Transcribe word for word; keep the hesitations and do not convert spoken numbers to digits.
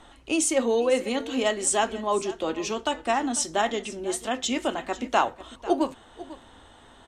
encerrou o evento realizado no Auditório J K, na cidade administrativa, na capital. O governo